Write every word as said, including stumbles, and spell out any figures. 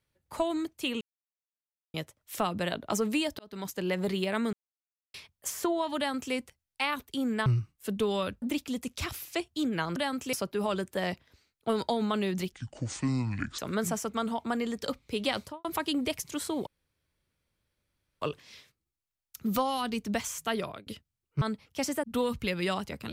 Kom till förberedd. Alltså vet du att du måste leverera mun. Sov ordentligt, ät innan. Mm. För då drick lite kaffe innan ordentligt så att du har lite, om, om man nu dricker koffein liksom. Men så, så att man, har, man är lite uppiggad. Ta en fucking Dextrosol. Var ditt bästa jag. Man, kanske så att då upplever jag att jag kan